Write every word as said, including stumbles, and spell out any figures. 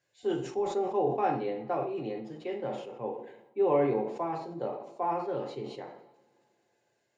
是出生后半年到一年之间的时候，幼儿有发生的发热现象。